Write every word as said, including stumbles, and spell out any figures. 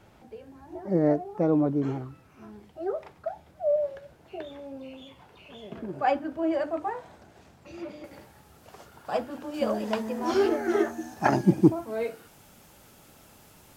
Eh, taruh Madinah. Pak ibu puhi apa pak? Pak ibu puhi oi nanti mau.